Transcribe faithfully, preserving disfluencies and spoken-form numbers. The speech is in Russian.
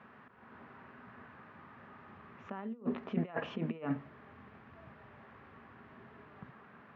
салют тебя к себе